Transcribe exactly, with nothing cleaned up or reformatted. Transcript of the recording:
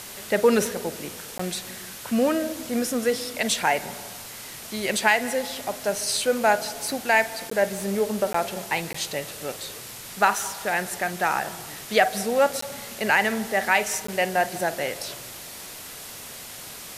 der Bundesrepublik. Und Kommunen, die müssen sich entscheiden. Die entscheiden sich, ob das Schwimmbad zubleibt oder die Seniorenberatung eingestellt wird. Was für ein Skandal. Wie absurd in einem der reichsten Länder dieser Welt.